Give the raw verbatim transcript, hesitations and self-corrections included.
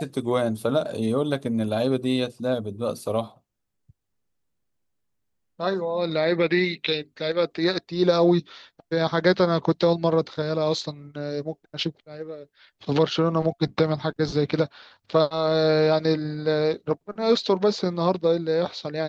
ست جوان، فلا يقول لك ان اللعيبه ديت لعبت بقى الصراحه. ايوه، آه، اللعيبه دي كانت لعيبه تقيله تقيلة قوي. في حاجات انا كنت اول مره اتخيلها اصلا، آه، ممكن اشوف لعيبه في برشلونه ممكن تعمل حاجه زي كده. ف يعني ال- ربنا يستر بس النهارده ايه اللي هيحصل يعني.